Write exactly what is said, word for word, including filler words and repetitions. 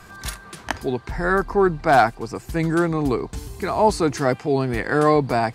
Pull the paracord back with a finger in the loop. You can also try pulling the arrow back